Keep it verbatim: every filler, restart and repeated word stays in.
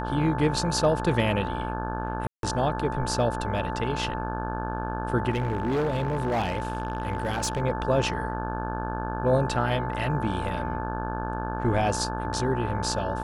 He who gives himself to vanity and does not give himself to meditation, forgetting the real aim of life and grasping at pleasure, will in time envy him who has exerted himself